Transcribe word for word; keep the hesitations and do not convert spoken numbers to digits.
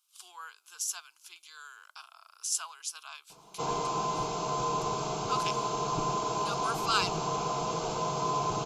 for the seven-figure uh, sellers that I've connected with. Okay, number five.